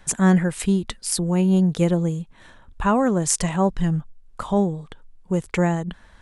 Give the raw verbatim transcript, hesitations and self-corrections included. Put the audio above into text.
on her feet, swaying giddily, powerless to help him, cold with dread.